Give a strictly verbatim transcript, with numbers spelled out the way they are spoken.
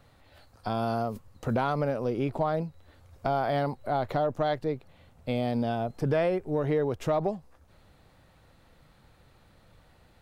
uh, predominantly equine uh, anim, uh, chiropractic, and uh, today we're here with Trouble.